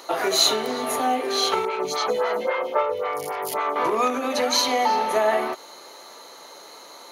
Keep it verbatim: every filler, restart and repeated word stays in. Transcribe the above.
可是在谁想，不如就现在。